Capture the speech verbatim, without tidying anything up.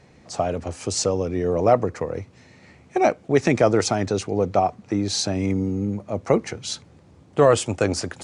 outside of a facility or a laboratory. And I, we think other scientists will adopt these same approaches. There are some things that